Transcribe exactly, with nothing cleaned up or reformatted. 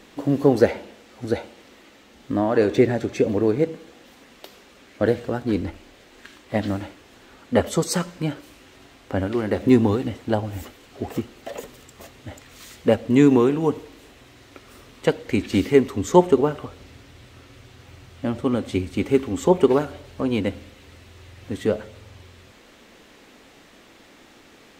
Không không rẻ, không rẻ. Nó đều trên hai mươi triệu một đôi hết. Ở đây các bác nhìn này. Em nó này. Đẹp xuất sắc nhá. Phải nói luôn là đẹp như mới này, lâu này. Ui. Này. Đẹp như mới luôn. Chắc thì chỉ thêm thùng xốp cho các bác thôi. Em thôn là chỉ chỉ thêm thùng xốp cho các bác. Các bác nhìn này. Được chưa ạ?